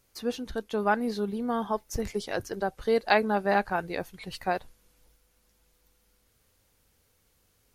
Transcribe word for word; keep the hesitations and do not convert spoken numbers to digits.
Inzwischen tritt Giovanni Sollima hauptsächlich als Interpret eigener Werke an die Öffentlichkeit.